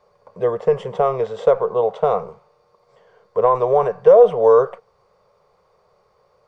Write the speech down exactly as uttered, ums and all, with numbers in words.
the retention tongue is a separate little tongue. But on the one it does work,